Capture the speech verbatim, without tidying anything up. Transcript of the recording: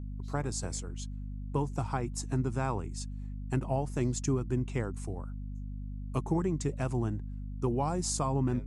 predecessors, both the heights and the valleys, and all things to have been cared for. According to Evelyn, the wise Solomon